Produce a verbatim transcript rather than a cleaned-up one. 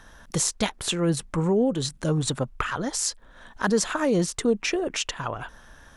The steps are as broad as those of a palace, and as high as to a church tower.